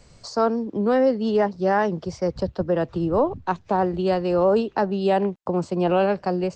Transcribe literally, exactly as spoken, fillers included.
Son nueve días ya en que se ha hecho este operativo. Hasta el día de hoy habían, como señaló la alcaldesa,